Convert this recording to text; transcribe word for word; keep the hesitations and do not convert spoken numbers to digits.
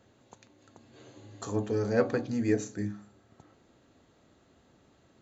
крутой рэп от невесты